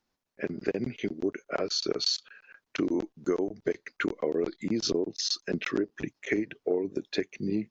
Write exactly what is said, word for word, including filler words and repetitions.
And then he would ask us to go back to our easels and replicate all the techniques